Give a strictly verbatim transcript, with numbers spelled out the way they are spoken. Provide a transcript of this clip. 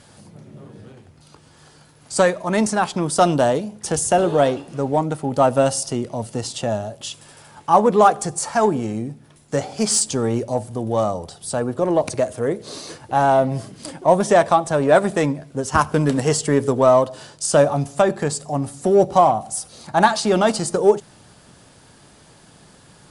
So on International Sunday, to celebrate the wonderful diversity of this church, I would like to tell you the history of the world. So we've got a lot to get through. Um, obviously, I can't tell you everything that's happened in the history of the world, so I'm focused on four parts. And actually, you'll notice that